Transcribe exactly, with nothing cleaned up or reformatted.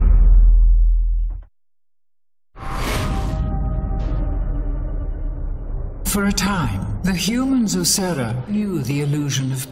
For a time, the humans of Sera knew the illusion of